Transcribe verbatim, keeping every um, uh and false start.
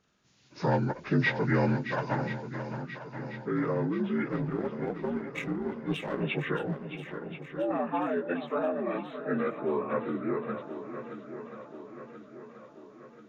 From Pinch to Beyond dot com. Hey, uh, Lindsay, and welcome to this Financial Show. Yeah, hi, thanks for having us. And uh, for happy to do it.